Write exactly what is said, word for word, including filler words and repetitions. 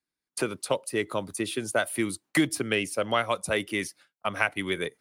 to the top tier competitions. That feels good to me. So my hot take is I'm happy with it.